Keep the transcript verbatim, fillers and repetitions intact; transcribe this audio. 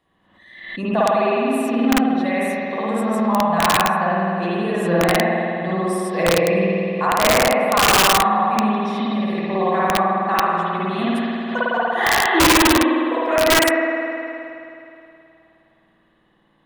Então ele ensina o Jesse todas as maldades da limpeza, né? Dos, é, até falar uma pimentinha que ele colocava uma pitada de pimenta. E o professor